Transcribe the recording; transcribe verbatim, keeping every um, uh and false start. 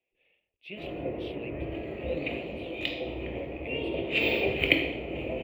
Just fall asleep.